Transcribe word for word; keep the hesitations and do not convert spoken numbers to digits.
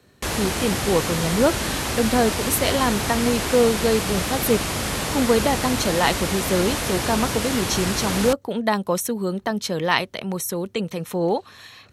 phí tiền của của nhà nước, đồng thời cũng sẽ làm tăng nguy cơ gây bùng phát dịch. Cùng với đà tăng trở lại của thế giới, số ca mắc covid mười chín trong nước cũng đang có xu hướng tăng trở lại tại một số tỉnh, thành phố.